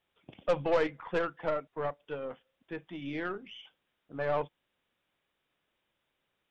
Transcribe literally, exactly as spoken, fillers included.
avoid clear cut for up to fifty years, and they also